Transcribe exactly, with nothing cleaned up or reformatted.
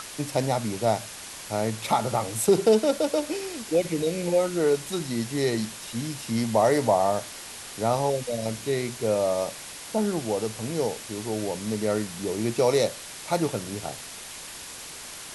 去参加比赛，还差着档次。我只能说是自己去骑一骑，玩一玩儿。然后呢，这个，但是我的朋友，比如说我们那边儿有一个教练，他就很厉害。